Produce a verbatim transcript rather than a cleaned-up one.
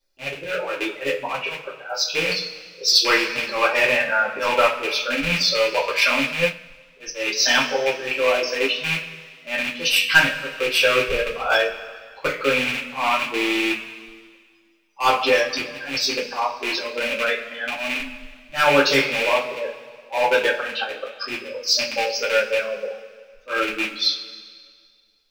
candidate or the edit module for Fastcase. This is where you can go ahead and uh, build up your screen. So what we're showing here is a sample visualization, and just kind of quickly showed that by quick-clicking on the object, you can kind of see the properties over in the right panel. Now we're taking a look at all the different type of pre-built symbols that are available for use.